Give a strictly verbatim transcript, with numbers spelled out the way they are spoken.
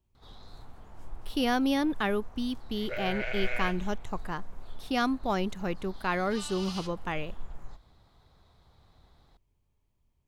খিয়ামিয়ান আৰু P P N A কান্ধত থকা খিয়াম পইণ্ট হয়তো কাঁড়ৰ জোং হ'ব পাৰে।